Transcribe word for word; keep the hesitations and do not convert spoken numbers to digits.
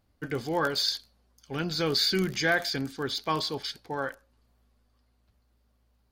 After divorce, Alenzo sued Jackson for spousal support.